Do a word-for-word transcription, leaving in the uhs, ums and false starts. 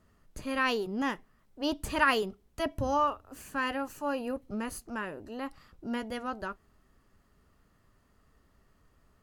treine. Vi treinte på for å få gjort mest mulig, men det var da